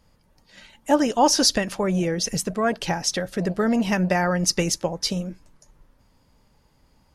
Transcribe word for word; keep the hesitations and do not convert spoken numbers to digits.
Ellie also spent four years as the broadcaster for the Birmingham Barons baseball team.